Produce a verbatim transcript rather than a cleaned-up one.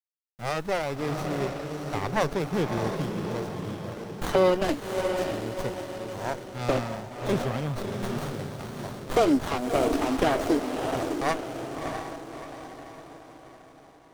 然后再来就是打炮最特别的地点在什么地方？车内。车内。好，那最喜欢用什么姿势来打炮？正常的床架式。好。